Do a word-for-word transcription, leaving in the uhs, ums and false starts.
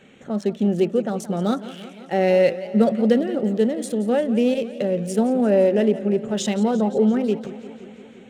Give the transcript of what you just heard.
Pour ceux qui nous écoutent en ce moment. Heu, bon, pour donner un vous donner un survol des, heu, disons, heu, là, les pour les prochains mois, donc au moins les